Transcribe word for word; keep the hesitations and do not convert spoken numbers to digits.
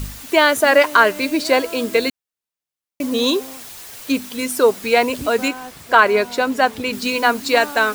तें आसा रे आर्टिफिशियल इंटेलिजन्स न्ही, कितली सोंपी आनी अदीक कार्यक्षम जातली जीण आमची आतां.